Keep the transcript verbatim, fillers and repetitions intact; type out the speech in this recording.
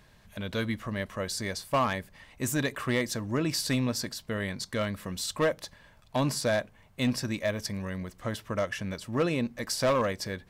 in Adobe Premiere Pro C S five is that it creates a really seamless experience going from script on set into the editing room with post-production that's really accelerated